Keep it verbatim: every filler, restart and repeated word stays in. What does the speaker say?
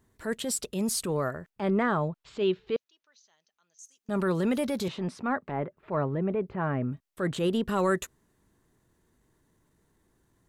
purchased in-store. And now, save fifty percent on the Sleep Number limited edition smart bed for a limited time. For J D Power